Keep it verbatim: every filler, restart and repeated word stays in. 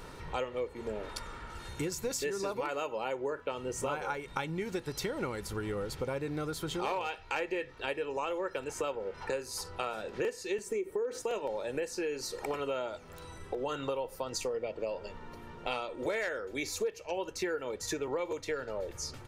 I don't know if you know. Is this, this your is level? This is my level. I worked on this level. I, I, I knew that the Tyrannoids were yours, but I didn't know this was your level. Oh, I, I did I did a lot of work on this level, because uh, this is the first level, and this is one of the one little fun story about development, uh, where we switch all the Tyrannoids to the Robo-Tyrannoids.